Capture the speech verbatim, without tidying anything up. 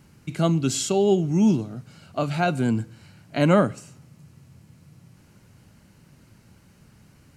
become the sole ruler of heaven and earth.